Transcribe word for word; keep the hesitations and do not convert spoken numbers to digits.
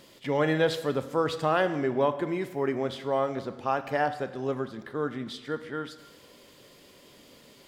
Joining us for the first time, let me welcome you. forty-one Strong is a podcast that delivers encouraging scriptures